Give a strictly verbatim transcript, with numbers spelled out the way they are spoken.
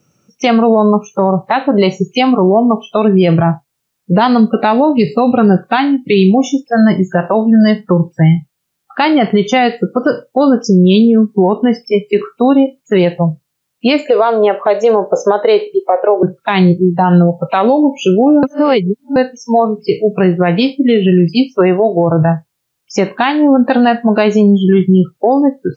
систем рулонных штор, так и для систем рулонных штор «Зебра». В данном каталоге собраны ткани, преимущественно изготовленные в Турции. Ткани отличаются по, по затемнению, плотности, текстуре, цвету. Если вам необходимо посмотреть и потрогать ткани из данного каталога вживую, вы это сможете у производителей жалюзи своего города. Все ткани в интернет-магазине «Жалюзник» полностью